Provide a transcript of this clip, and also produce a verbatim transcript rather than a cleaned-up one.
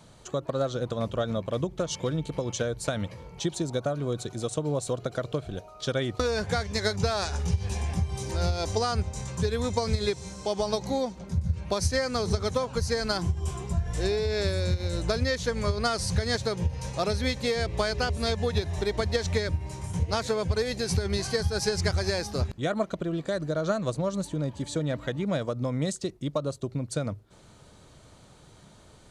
От продажи этого натурального продукта школьники получают сами. Чипсы изготавливаются из особого сорта картофеля – чароид. Мы как никогда э, план перевыполнили по молоку, по сену, заготовку сена. И в дальнейшем у нас, конечно, развитие поэтапное будет при поддержке нашего правительства, Министерства сельского хозяйства. Ярмарка привлекает горожан возможностью найти все необходимое в одном месте и по доступным ценам.